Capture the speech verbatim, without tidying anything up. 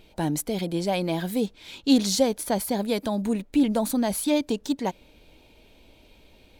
Pamster est déjà énervé. Il jette sa serviette en boule pile dans son assiette et quitte la...